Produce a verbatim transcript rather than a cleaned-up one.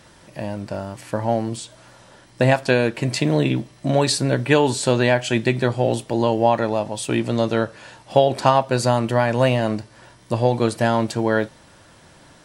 And uh, for homes, they have to continually moisten their gills so they actually dig their holes below water level. So even though their whole top is on dry land, the hole goes down to where